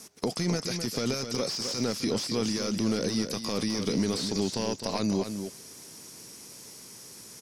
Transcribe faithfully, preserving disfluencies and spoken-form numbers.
أقيمت احتفالات رأس السنة في أستراليا دون أي تقارير من السلطات عن